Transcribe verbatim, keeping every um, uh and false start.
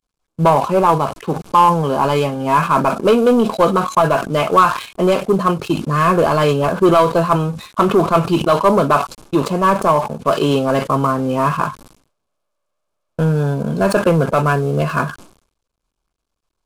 บอกให้เราแบบถูกต้องหรืออะไรอย่างเงี้ยค่ะแบบไม่ไม่มีโค้ชมาคอยแบบแนะว่าอันเนี้ยคุณทำผิดนะหรืออะไรอย่างเงี้ยคือเราจะทำทำถูกทำผิดเราก็เหมือนแบบอยู่แค่หน้าจอของตัวเองอะไรประมาณเนี้ยค่ะอืมน่าจะเป็นเหมือนประมาณนี้ไหมคะ